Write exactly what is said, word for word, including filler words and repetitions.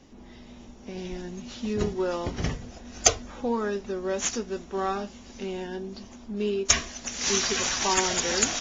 And Hugh will pour the rest of the broth and meat into the colander.